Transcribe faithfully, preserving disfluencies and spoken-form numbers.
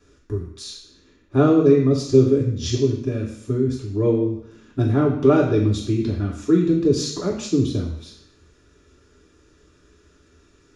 Brutes. How they must have enjoyed their first roll, and how glad they must be to have freedom to scratch themselves.